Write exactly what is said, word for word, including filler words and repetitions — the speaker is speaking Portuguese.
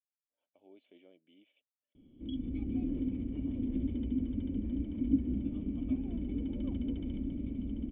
Arroz, feijão e bife.